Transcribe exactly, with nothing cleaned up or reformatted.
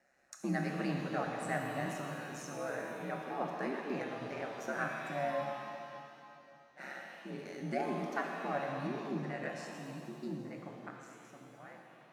Innan vi går in på dagens ämne så, så jag pratar ju en del om det också, att eh, det är ju tack vare min inre röst, min inre kompass som jag är